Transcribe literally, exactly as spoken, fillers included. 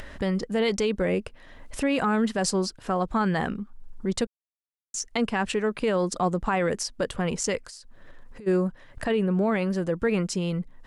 happened that at daybreak three armed vessels fell upon them, retook and captured or killed all the pirates but twenty-six, who, cutting the moorings of their brigantine,